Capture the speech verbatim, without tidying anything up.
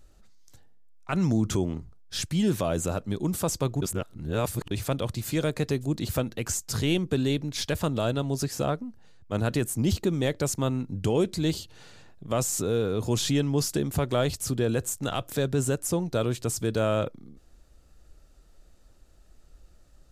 Anmutung, Spielweise hat mir unfassbar gut gefallen. Ja, ich fand auch die Viererkette gut. Ich fand extrem belebend Stefan Leiner, muss ich sagen. Man hat jetzt nicht gemerkt, dass man deutlich was äh, rochieren musste im Vergleich zu der letzten Abwehrbesetzung. Dadurch, dass wir da